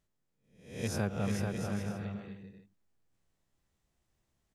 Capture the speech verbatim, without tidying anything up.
Exactamente. Exactamente.